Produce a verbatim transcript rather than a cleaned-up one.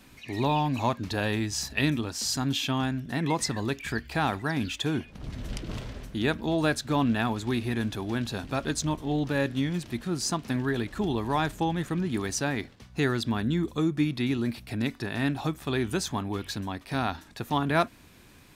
Long hot days, endless sunshine, and lots of electric car range too. Yep, all that's gone now as we head into winter, but it's not all bad news because something really cool arrived for me from the U S A. Here is my new O B D Link connector, and hopefully this one works in my car. To find out,